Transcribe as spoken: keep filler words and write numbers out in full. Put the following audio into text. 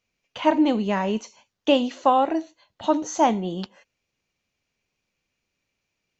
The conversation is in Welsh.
Cernywiaid, geuffordd, pontsenni.